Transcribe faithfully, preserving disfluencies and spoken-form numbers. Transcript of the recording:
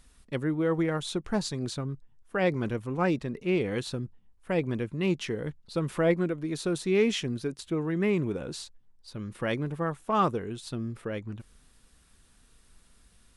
Everywhere we are suppressing some fragment of light and air, some fragment of nature, some fragment of the associations that still remain with us, some fragment of our fathers, some fragment of